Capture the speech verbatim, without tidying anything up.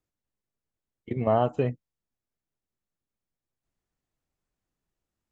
Que massa, hein?